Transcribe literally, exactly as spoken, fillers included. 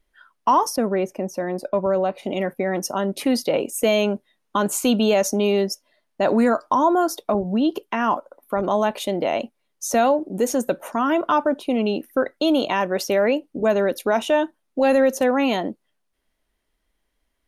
also raised concerns over election interference on Tuesday, saying on C B S News that we are almost a week out from Election Day. So this is the prime opportunity for any adversary, whether it's Russia, whether it's Iran,